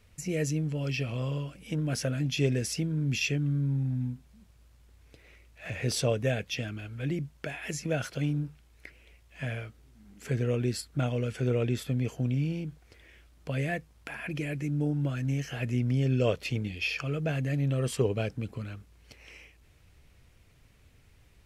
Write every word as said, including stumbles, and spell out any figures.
بعضی از این واژه ها، این مثلا جلسی میشه حسادت جمعا، ولی بعضی وقتا این فدرالیست مقاله فدرالیست رو میخونیم باید برگردیم به اون معنی قدیمی لاتینش. حالا بعدن اینا رو صحبت میکنم.